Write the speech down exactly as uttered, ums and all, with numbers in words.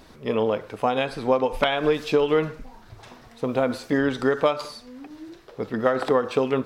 You know, like to finances. What about family, children? Sometimes fears grip us with regards to our children.